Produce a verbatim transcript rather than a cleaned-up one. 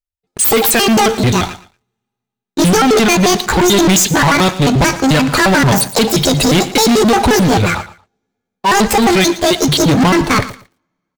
seksen dört lira. yüz on lira ve kuru yemiş baharat ve bakliyat kavanoz etiketi elli dokuz lira. Altın renkte iki limonata